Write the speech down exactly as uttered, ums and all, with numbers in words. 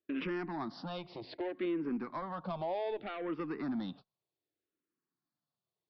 to trample on snakes and scorpions and to overcome all the powers of the enemy.